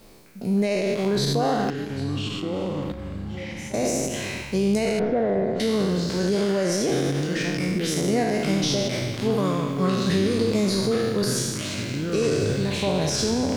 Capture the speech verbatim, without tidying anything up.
Ne, on le sport. On le sport. Yes. Et une aide pour des loisirs, le salut avec un chèque pour un, un prix de quinze euros aussi. Et la formation